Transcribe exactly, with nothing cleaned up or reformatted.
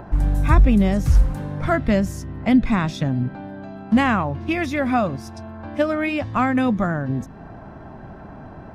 happiness, purpose, and passion. Now, here's your host, Hillary Arno Burns.